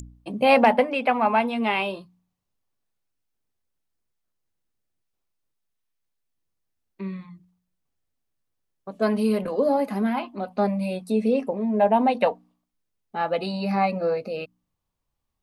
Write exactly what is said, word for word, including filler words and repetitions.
Thế bà tính đi trong vòng bao nhiêu ngày? Ừ. Một tuần thì đủ thôi, thoải mái. Một tuần thì chi phí cũng đâu đó mấy chục. Mà bà đi hai người thì